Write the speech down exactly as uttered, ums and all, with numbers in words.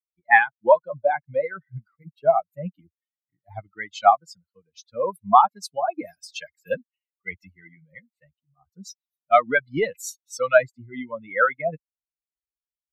the app. Welcome back, Mayor. Great job. Thank you. Have a great Shabbos and Chodesh Tov. Matis Weigas checks in. Great to hear you, Mayor. Thank you, Matis. Uh, Reb Yitz, so nice to hear you on the air again.